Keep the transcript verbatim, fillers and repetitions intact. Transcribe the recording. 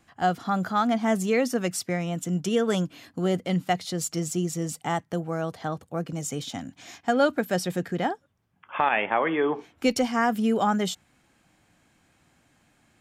of Hong Kong and has years of experience in dealing with infectious diseases at the World Health Organization. Hello, Professor Fukuda. Hi, how are you? Good to have you on the show.